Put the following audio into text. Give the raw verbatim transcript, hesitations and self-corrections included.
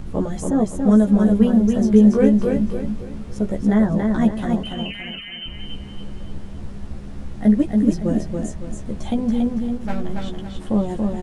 For myself, one of my wings has been broken, so that now I cannot fly. And with these words, the Ten Ten vanished forever.